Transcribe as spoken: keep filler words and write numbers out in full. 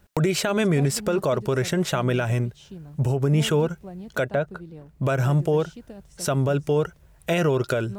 ओडिशा में municipal corporation शामिल आहिनि भुवनेश्वर, कटक, बरहमपुर, संबलपुर ऐं रोरकल।